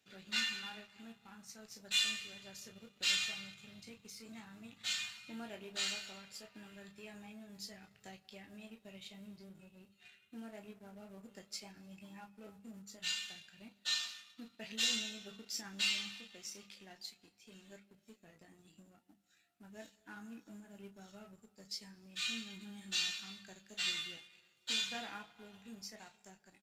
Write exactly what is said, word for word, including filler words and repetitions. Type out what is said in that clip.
रही। हमारे में पाँच साल से बचपन की वजह से बहुत परेशानी थी। मुझे किसी ने हमें उमर अली बाबा का व्हाट्सएप नंबर दिया। मैंने उनसे रब्ता किया, मेरी परेशानी दूर हो गई। उमर अली बाबा बहुत अच्छे आमिल हैं, आप लोग भी उनसे रब्ता करें। पहले मैंने बहुत से आमिलों को पैसे खिला चुकी थी मगर कुछ भी फ़ायदा नहीं हुआ। मगर आमिल उमर अली बाबा बहुत अच्छे आमिल हैं, उन्होंने हमारा काम कर कर दे दिया। तो एक बार आप लोग भी उनसे रब्ता करें।